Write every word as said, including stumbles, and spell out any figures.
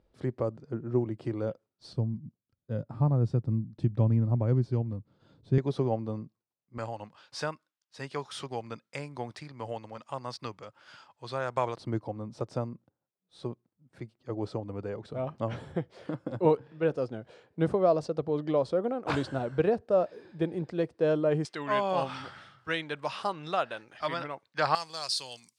flippad, rolig kille som eh, han hade sett den typ dagen innan. Han bara, jag vill se om den. Så jag gick och såg om den med honom. Sen, sen gick jag och såg om den en gång till med honom och en annan snubbe. Och så har jag babblat så mycket om den. Så att sen så fick jag gå och se om den med dig också. Ja. Ja. Och berätta oss nu. Nu får vi alla sätta på oss glasögonen och lyssna här. Berätta den intellektuella historien oh. om Braindead. Vad handlar den ja, filmen om? Det handlar alltså om